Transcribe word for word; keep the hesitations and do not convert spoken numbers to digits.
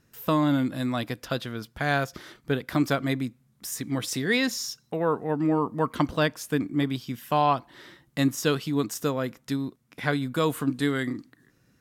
fun and, and like a touch of his past, but it comes out maybe more serious or or more more complex than maybe he thought, and so he wants to like do how you go from doing